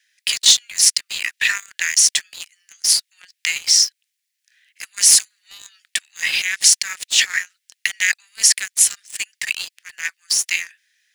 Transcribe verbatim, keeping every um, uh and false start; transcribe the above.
Kitchen used to be a paradise to me in those old days. It was so warm to a half-starved child, and I always got something to eat when I was there.